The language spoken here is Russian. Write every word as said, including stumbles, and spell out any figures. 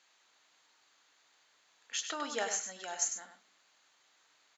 что ясно ясно